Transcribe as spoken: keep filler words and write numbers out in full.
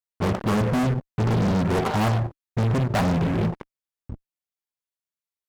Bergleute wurde in Burckhardt und in Bamberg.